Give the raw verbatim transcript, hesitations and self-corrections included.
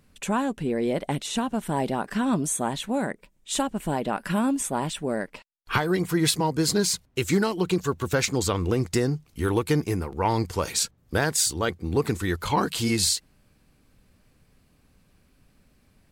Trial period at shopify.com slash work. Shopify.com slash work. Hiring for your small business? If you're not looking for professionals on LinkedIn, you're looking in the wrong place. That's like looking for your car keys